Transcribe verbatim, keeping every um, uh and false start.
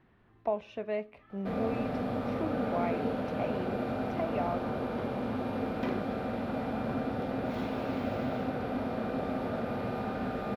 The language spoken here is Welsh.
Bolsiefic, ngwyd, llwynwain, teim, taeog.